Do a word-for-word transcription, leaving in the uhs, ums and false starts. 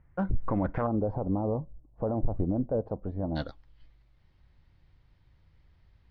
Como estaban desarmados, fueron fácilmente hechos prisioneros.